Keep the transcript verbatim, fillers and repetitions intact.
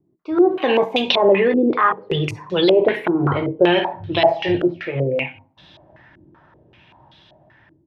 Two of the missing Cameroonian athletes were later found in Perth, Western Australia.